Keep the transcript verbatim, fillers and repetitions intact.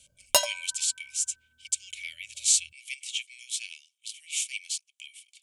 When was discussed, he told Harry that a certain vintage of Moselle was very famous at the Beaufort.